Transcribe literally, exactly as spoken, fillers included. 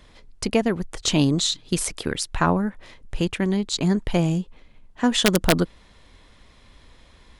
Together with the change, he secures power, patronage, and pay. How shall the public